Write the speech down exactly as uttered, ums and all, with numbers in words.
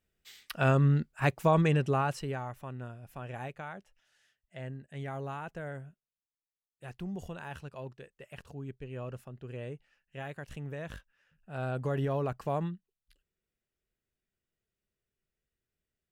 Um, hij kwam in het laatste jaar van, uh, van Rijkaard. En een jaar later, ja, toen begon eigenlijk ook de, de echt goede periode van Touré. Rijkaard ging weg, uh, Guardiola kwam.